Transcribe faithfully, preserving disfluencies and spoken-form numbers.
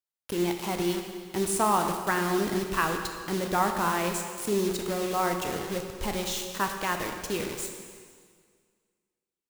looking at Hetty, and saw the frown and pout and the dark eyes seeming to grow larger with pettish, half-gathered tears.